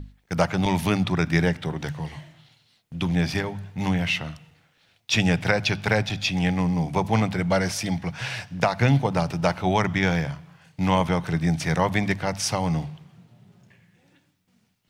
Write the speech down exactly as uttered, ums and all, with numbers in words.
Că dacă nu-l vântură directorul de acolo. Dumnezeu nu e așa. Cine trece, trece, cine nu, nu. Vă pun o întrebare simplă. Dacă, încă o dată, dacă orbii ăia nu aveau credință, erau vindecați sau nu?